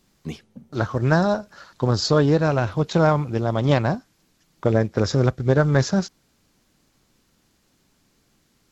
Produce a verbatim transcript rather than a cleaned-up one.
La jornada comenzó ayer a las ocho de la mañana con la instalación de las primeras mesas.